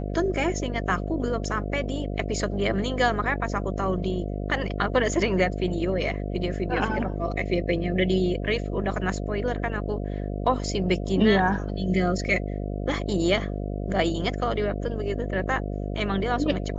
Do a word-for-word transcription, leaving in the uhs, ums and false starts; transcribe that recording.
Tun kayak seingat aku belum sampai di episode dia meninggal. Makanya pas aku tahu di kan aku udah sering lihat video ya, video-video uh-uh. viral F Y P-nya udah di riff, udah kena spoiler kan aku. Oh si Baek Jin-na iya. meninggal. Terus kayak lah iya, nggak inget kalau di webtoon begitu. Ternyata emang dia langsung ngecep